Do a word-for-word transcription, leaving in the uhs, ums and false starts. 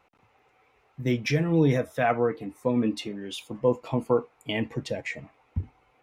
They generally have fabric and foam interiors for both comfort and protection.